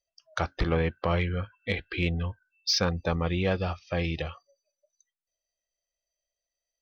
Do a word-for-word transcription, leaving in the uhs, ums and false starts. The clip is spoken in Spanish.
Castelo de Paiva, Espino, Santa María da Feira.